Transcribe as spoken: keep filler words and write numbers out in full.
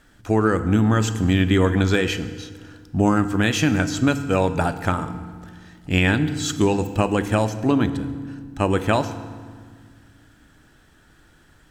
supporter of numerous community organizations. More information at smithville dot com. And School of Public Health Bloomington. Public health